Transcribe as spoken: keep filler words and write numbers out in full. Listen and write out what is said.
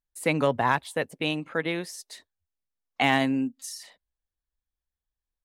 single batch that's being produced. And